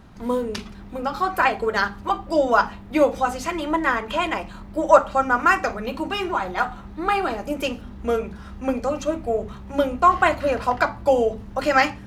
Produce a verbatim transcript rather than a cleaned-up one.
มึงมึงต้องเข้าใจกูนะว่ากูอะอยู่โพสิชันนี้มานานแค่ไหนกูอดทนมามากแต่วันนี้กูไม่ไหวแล้วไม่ไหวแล้วจริงๆมึงมึงต้องช่วยกูมึงต้องไปคุยกับเขากับกูโอเคไหม